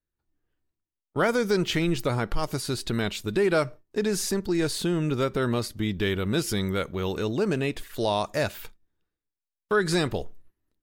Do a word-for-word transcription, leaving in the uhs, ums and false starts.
Rather than change the hypothesis to match the data, it is simply assumed that there must be data missing that will eliminate flaw F. For example,